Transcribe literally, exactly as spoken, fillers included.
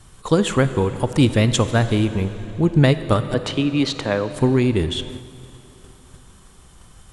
Close record of the events of that evening would make but a tedious tale for readers.